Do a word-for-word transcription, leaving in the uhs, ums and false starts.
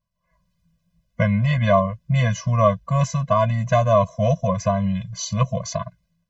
本列表列出了哥斯达黎加的活火山与死火山。